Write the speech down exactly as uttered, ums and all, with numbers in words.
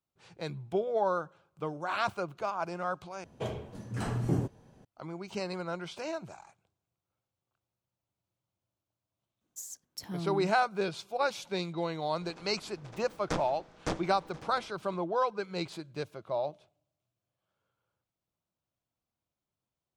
and bore the wrath of God in our place. I mean, we can't even understand that. And so we have this flesh thing going on that makes it difficult. We got the pressure from the world that makes it difficult.